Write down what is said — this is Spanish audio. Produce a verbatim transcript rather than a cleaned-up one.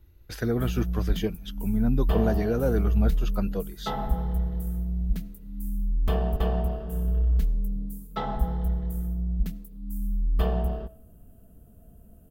celebran sus procesiones, culminando con la llegada de los maestros cantores.